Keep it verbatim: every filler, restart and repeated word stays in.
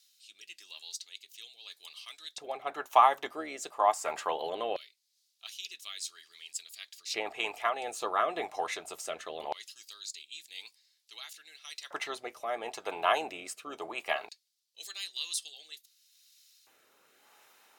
humidity levels to make it feel more like one hundred to one hundred five degrees across central Illinois. A heat advisory remains in effect for Champaign County and surrounding portions of central Illinois through Thursday evening, though afternoon high temperatures may climb into the nineties through the weekend. Overnight lows will only...